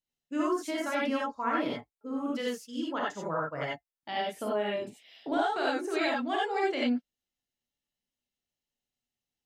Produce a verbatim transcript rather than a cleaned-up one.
Who's his ideal client? Who does he want to work with? Excellent. Well, folks, we have one more thing